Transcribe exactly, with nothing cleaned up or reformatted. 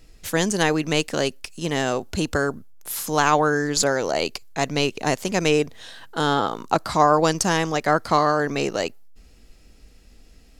friends and I, we'd make like, you know, paper flowers, or like I'd make, I think I made um, a car one time, like our car, and made like